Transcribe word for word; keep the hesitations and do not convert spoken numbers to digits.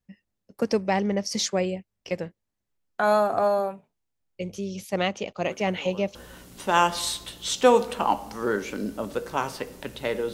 كتب بعلم نفس شوية كده. اه اه انتي سمعتي قرأتي عن حاجة في fast stovetop version of the classic potatoes